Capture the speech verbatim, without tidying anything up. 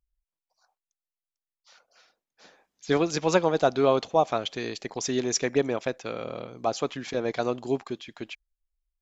C'est pour c'est pour ça qu'en fait, à deux à trois, enfin, je t'ai je t'ai conseillé l'escape game, mais en fait, euh, bah, soit tu le fais avec un autre groupe que tu, que tu